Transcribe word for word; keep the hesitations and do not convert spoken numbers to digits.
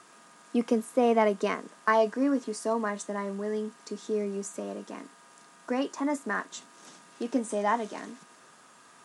You can say that again. I agree with you so much that I am willing to hear you say it again. Great tennis match. You can say that again.